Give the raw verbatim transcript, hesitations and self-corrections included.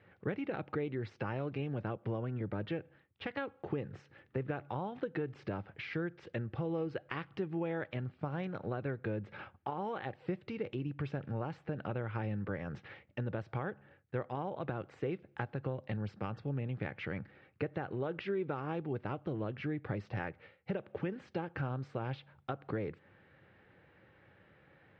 Ready to upgrade your style game without blowing your budget? Check out Quince. They've got all the good stuff, shirts and polos, activewear, and fine leather goods, all at fifty to eighty percent less than other high-end brands. And the best part? They're all about safe, ethical, and responsible manufacturing. Get that luxury vibe without the luxury price tag. Hit up quince.com slash upgrade.